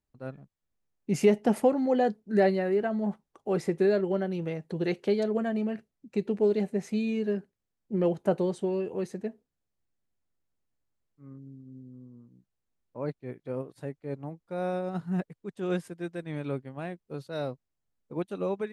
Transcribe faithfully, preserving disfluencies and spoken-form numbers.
total. Y si a esta fórmula le añadiéramos O S T de algún anime, ¿tú crees que hay algún anime que tú podrías decir me gusta todo su O S T? Mm, Oye, que yo sé que nunca escucho ese tipo de anime, lo que más, o sea, escucho los openings